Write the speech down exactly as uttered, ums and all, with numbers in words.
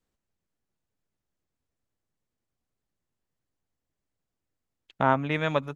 family में मदद